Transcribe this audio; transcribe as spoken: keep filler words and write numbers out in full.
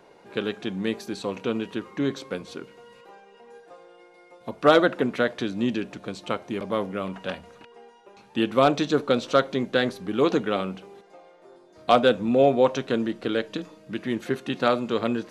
collected makes this alternative too expensive. A private contractor is needed to construct the above-ground tank. The advantage of constructing tanks below the ground are that more water can be collected, between fifty thousand to one hundred